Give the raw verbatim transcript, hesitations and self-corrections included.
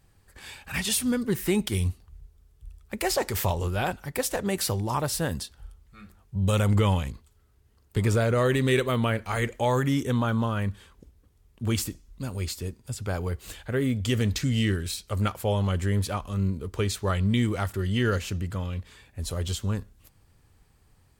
And I just remember thinking, I guess I could follow that. I guess that makes a lot of sense. Hmm. But I'm going. Because I had already made up my mind. I had already in my mind wasted, not wasted, that's a bad word. I'd already given two years of not following my dreams out on a place where I knew after a year I should be going. And so I just went.